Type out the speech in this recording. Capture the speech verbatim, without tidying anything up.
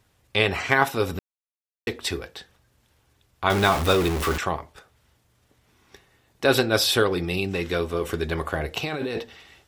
and half of them stick to it. I'm not voting for Trump. Doesn't necessarily mean they go vote for the Democratic candidate.